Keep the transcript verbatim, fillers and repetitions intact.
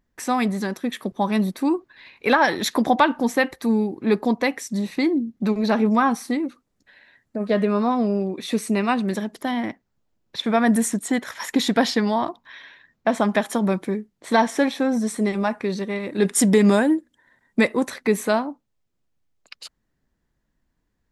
accent, ils disent un truc, je comprends rien du tout. Et là, je comprends pas le concept ou le contexte du film, donc j'arrive moins à suivre. Donc il y a des moments où je suis au cinéma, je me dirais, putain, je peux pas mettre de sous-titres parce que je suis pas chez moi. Là, ça me perturbe un peu. C'est la seule chose du cinéma que je dirais le petit bémol. Mais outre que ça,